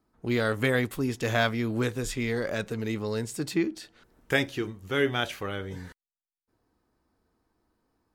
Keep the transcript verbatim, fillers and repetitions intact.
We are very pleased to have you with us here at the Medieval Institute. Thank you very much for having me.